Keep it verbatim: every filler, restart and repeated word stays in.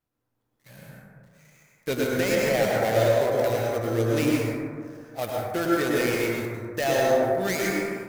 so that they have formula for the relief of circulating cell free